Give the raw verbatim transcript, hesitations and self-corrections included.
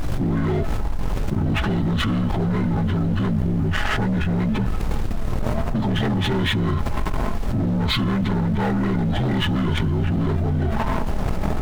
Luego me gusta coincidir con él durante algún tiempo, los años noventa, y contarles a ese un accidente lamentable, lo mejor de su vida se quedó su vida cuando